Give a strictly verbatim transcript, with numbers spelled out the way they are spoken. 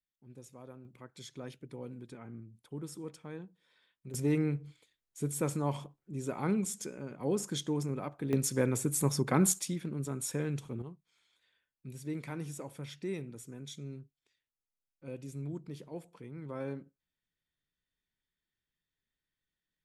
Und das war dann praktisch gleichbedeutend mit einem Todesurteil. Und deswegen sitzt das noch, diese Angst, äh, ausgestoßen oder abgelehnt zu werden, das sitzt noch so ganz tief in unseren Zellen drin. Und deswegen kann ich es auch verstehen, dass Menschen äh, diesen Mut nicht aufbringen, weil